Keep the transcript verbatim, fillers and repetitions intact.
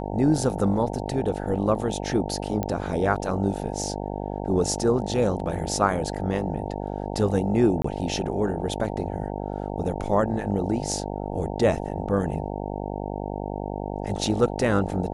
News of the multitude of her lover's troops came to Hayat al-Nufus, who was still jailed by her sire's commandment, till they knew what he should order respecting her, whether pardon and release, or death and burning. And she looked down from the